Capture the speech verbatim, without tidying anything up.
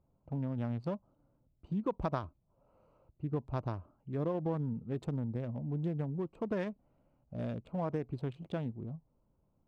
대통령을 향해서 비겁하다, 비겁하다 여러 번 외쳤는데요. 문재인 정부 초대 청와대 비서실장이고요.